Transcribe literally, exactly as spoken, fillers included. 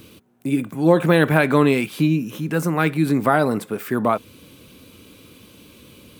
Lord Commander Patagonia, he, he doesn't like using violence, but Fearbot